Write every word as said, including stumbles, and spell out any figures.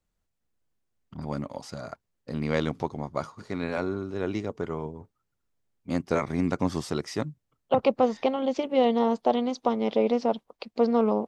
Bueno, o sea, el nivel es un poco más bajo en general de la liga, pero mientras rinda con su selección. Lo que pasa es que no le sirvió de nada estar en España y regresar, porque pues no lo,